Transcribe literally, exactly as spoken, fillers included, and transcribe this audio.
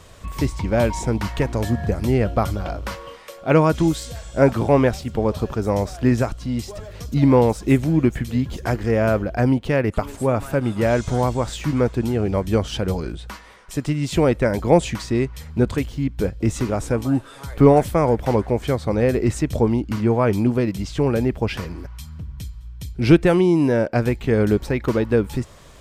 Festival samedi quatorze août dernier à Barnave. Alors à tous, un grand merci pour votre présence, les artistes immenses et vous, le public, agréable, amical et parfois familial pour avoir su maintenir une ambiance chaleureuse. Cette édition a été un grand succès, notre équipe, et c'est grâce à vous, peut enfin reprendre confiance en elle et c'est promis, il y aura une nouvelle édition l'année prochaine. Je termine avec le Psycho by Dub Festival.